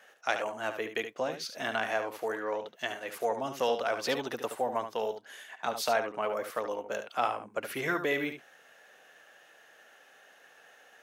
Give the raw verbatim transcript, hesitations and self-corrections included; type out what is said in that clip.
I don't have a big place, and I have a four-year-old and a four-month-old. I was able to get the four-month-old outside with my wife for a little bit. Um, but if you hear a baby,